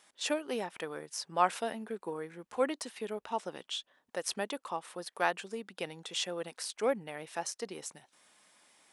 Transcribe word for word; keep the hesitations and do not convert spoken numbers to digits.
Shortly afterwards, Marfa and Grigori reported to Fyodor Pavlovich that Smerdyakovh was gradually beginning to show an extraordinary fastidiousness.